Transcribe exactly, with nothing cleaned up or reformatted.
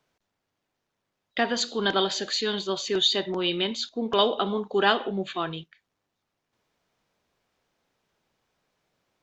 Cadascuna de les seccions dels seus set moviments conclou amb un coral homofònic.